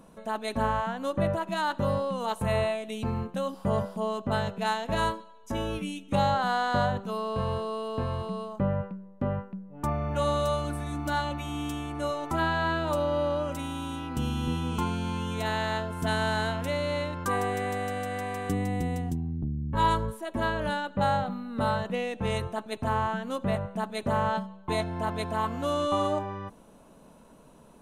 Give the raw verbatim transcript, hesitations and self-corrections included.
食べかのべたがとあせりんとほほばががちりがとローズマリーの香りに癒されて朝から晩までベタベタのベタベタベタベタの